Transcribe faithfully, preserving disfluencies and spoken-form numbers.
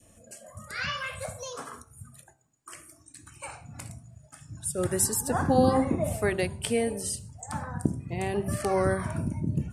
So this is the pool for the kids and for